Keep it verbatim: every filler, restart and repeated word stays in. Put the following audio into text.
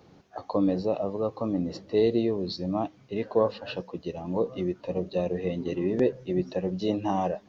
Akomeza avuga ko Minisiteri y'Ubuzima iri kubafasha kugira ngo ibitaro bya Ruhengeri bibe ibitaro by'intara